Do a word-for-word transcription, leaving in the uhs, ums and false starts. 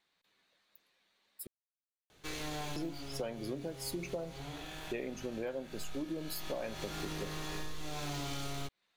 Sein Gesundheitszustand, der ihn schon während des Studiums beeinträchtigte.